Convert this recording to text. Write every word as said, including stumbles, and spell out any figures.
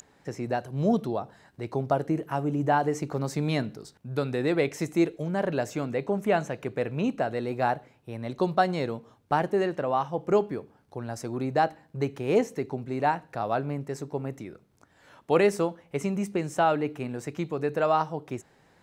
necesidad mutua de compartir habilidades y conocimientos, donde debe existir una relación de confianza que permita delegar en el compañero parte del trabajo propio, con la seguridad de que éste cumplirá cabalmente su cometido. Por eso es indispensable que en los equipos de trabajo que